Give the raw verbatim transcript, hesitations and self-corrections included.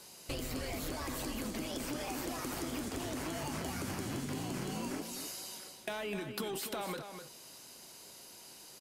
I ain't a ghost, I'm a